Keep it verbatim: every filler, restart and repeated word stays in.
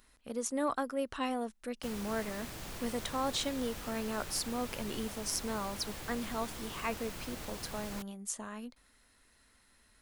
It is no ugly pile of brick and mortar, with a tall chimney pouring out smoke and evil smells, with unhealthy, haggard people toiling inside.